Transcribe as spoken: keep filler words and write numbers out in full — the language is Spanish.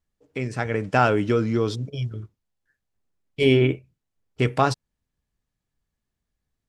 ensangrentado. Y yo, Dios mío, ¿qué, qué pasó?